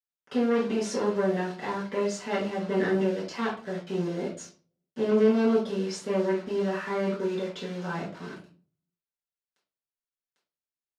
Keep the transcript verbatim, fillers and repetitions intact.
Kim would be sober enough after his head had been under the tap for a few minutes, and in any case there would be the hired waiter to rely upon.